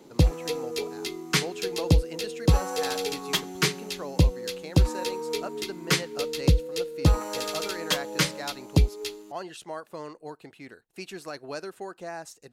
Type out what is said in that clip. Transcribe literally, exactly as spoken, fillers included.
the Moultrie mobile app. Moultrie Mobile's industry-best app gives you complete control over your camera settings, up-to-the-minute updates from the field, and other interactive scouting tools on your smartphone or computer. Features like weather forecast,